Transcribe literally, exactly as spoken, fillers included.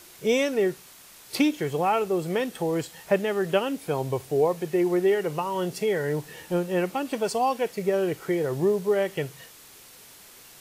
And their teachers, a lot of those mentors had never done film before, but they were there to volunteer. And, and a bunch of us all got together to create a rubric, and